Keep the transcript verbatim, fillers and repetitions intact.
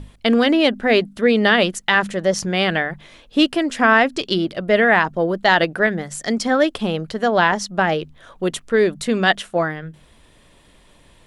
And when he had prayed three nights after this manner, he contrived to eat a bitter apple without a grimace until he came to the last bite, which proved too much for him.